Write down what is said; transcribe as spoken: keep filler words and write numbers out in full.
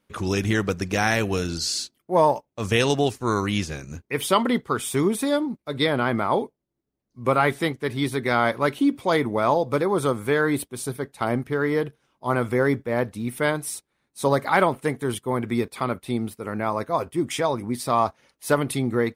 Kool-Aid here, but the guy was well available for a reason. If somebody pursues him, again, I'm out. But I think that he's a guy, like he played well, but it was a very specific time period on a very bad defense. So, like, I don't think there's going to be a ton of teams that are now like, oh, Duke Shelley, we saw seventeen great